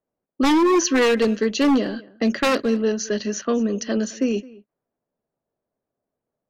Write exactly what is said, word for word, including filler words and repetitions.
Lee was reared in Virginia and currently lives at his home in Tennessee.